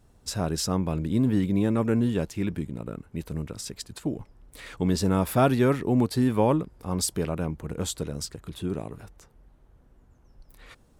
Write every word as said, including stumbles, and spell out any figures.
här i samband med invigningen av den nya tillbyggnaden nittonhundrasextiotvå. Och med sina färger och motivval anspelar den på det österländska kulturarvet.